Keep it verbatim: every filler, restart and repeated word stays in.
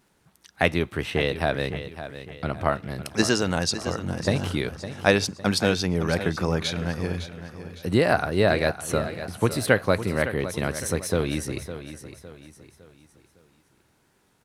I do appreciate, I do having, appreciate having an apartment. This is a nice apartment. Thank you. I just, I'm just noticing your record collection right here. Yeah, yeah, I got some. Once you start collecting records, you know, it's just like so easy.